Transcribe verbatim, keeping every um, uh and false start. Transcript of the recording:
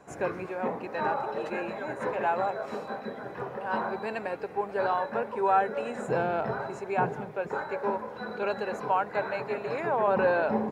कर्मी जो है उनकी तैनाती की गई है। इसके अलावा यहाँ विभिन्न महत्वपूर्ण जगहों पर क्यू आर टीज़ किसी भी आकस्मिक परिस्थिति को तुरंत रिस्पॉन्ड करने के लिए और